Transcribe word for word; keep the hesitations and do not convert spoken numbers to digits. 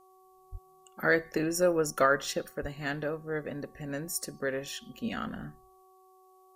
Arethusa was guardship for the handover of independence to British Guiana.